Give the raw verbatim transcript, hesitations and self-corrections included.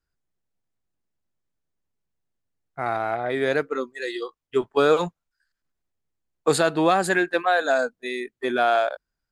Ay, veré, pero mira, yo, yo puedo, o sea, tú vas a hacer el tema de la, de, de la,